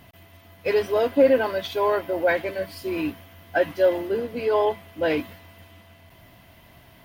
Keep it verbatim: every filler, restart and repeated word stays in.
It is located on the shore of the Wagoner Sea, a diluvial lake.